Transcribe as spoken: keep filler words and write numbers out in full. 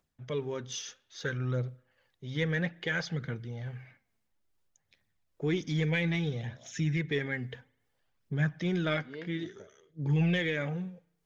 Apple watch cellular, ये मैंने cash में कर दिए हैं। कोई ईएमआई नहीं है, सीधी पेमेंट। मैं तीन लाख ये की घूमने गया हूँ,